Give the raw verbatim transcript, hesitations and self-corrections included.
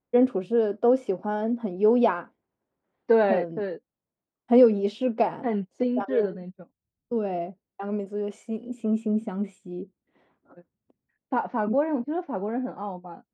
人处事都喜欢很优雅，很对对，很有仪式感，很精致的两个人那种。对，两个民族就惺惺惺相惜。法法国人我觉得法国人很傲慢。